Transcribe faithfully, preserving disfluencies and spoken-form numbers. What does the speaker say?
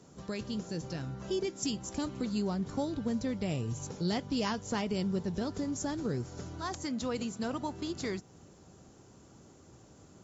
braking system, heated seats comfort you on cold winter days. Let the outside in with a built-in sunroof. Plus, enjoy these notable features: